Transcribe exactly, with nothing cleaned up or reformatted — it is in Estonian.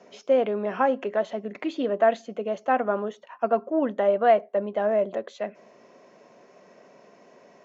Ministeerium ja haigekassa küll küsivad arstide käest arvamust, aga kuulda ei võeta, mida öeldakse.